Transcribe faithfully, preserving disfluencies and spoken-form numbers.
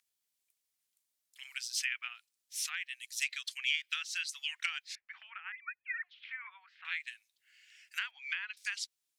And what does it say about Sidon? Ezekiel twenty-eight, thus says the Lord God, behold, I am against you, O Sidon, and I will manifest